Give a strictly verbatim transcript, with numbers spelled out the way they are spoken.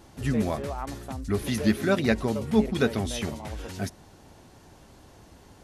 du mois. L'Office des fleurs y accorde beaucoup d'attention.